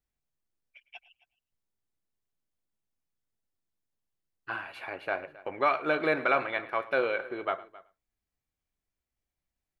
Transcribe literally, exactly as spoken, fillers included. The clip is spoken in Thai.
อ่าใช่ใช่ผมก็เลิกเล่นไปแล้วเหมือนกันเคาน์เตอร์คือแบบ